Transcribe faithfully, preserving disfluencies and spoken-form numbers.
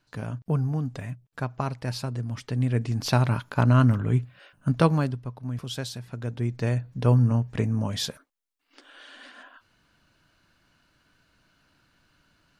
că un munte, ca partea sa de moștenire din țara Canaanului, întocmai după cum îi fusese făgăduit de Domnul prin Moise.